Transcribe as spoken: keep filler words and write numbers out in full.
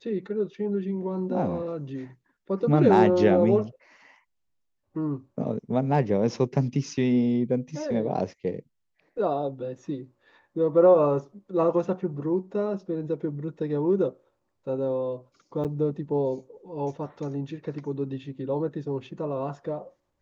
Sì, credo Vabbè, centocinquanta G. Ho fatto pure mannaggia, una mi... volta... Mm. no, mannaggia, sono tantissimi, tantissime Eh, vasche. no, vabbè, sì. No, però la cosa più brutta, l'esperienza più brutta che ho avuto è stato quando tipo ho fatto all'incirca tipo dodici chilometri, sono uscito alla vasca